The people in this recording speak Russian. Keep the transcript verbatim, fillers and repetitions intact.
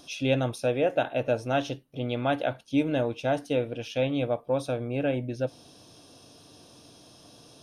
членам Совета это значит принимать активное участие в решении вопросов мира и безопасности.